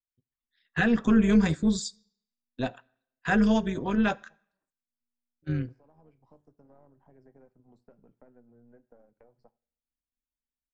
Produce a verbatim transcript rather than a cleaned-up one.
هل كل يوم هيفوز؟ لا. هل هو بيقول لك آه، مم. صراحة مش بخطط ان انا اعمل حاجة زي كده في المستقبل فعلا، لان انت كلامك صح.